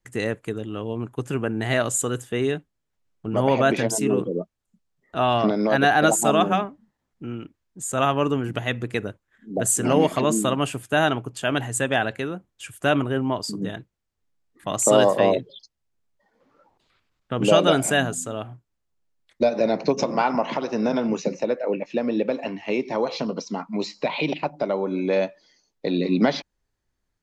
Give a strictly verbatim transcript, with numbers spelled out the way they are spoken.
اكتئاب كده، اللي هو من كتر ما النهاية أثرت فيا، وإن ما هو بقى بحبش انا النوع تمثيله. ده بقى. انا اه النوع ده انا انا بصراحه ما الصراحه، مم، الصراحه برضو مش بحب كده. ب- بس اللي هو يعني خلاص طالما شفتها، انا ما كنتش عامل حسابي على كده، شفتها من غير ما اقصد يعني، فاثرت اه اه. فيا، فمش لا هقدر لا انساها الصراحه. لا، ده انا بتوصل معاه لمرحله ان انا المسلسلات او الافلام اللي بلقى نهايتها وحشه ما بسمع، مستحيل حتى لو ال- ال- المشهد